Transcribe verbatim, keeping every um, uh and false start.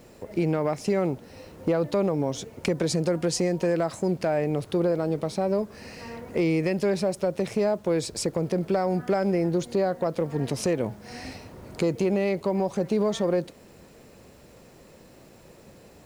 Innovación y autónomos que presentó el presidente de la Junta en octubre del año pasado, y dentro de esa estrategia pues se contempla un plan de industria cuatro punto cero que tiene como objetivo sobre todo